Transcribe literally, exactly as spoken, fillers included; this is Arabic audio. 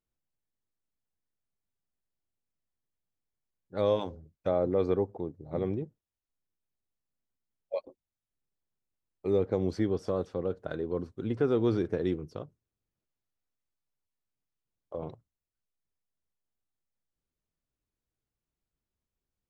اه، بتاع لازاروك والعالم دي. ده كان مصيبة الصراحة، اتفرجت عليه برضه، ليه كذا جزء تقريبا صح؟ اه.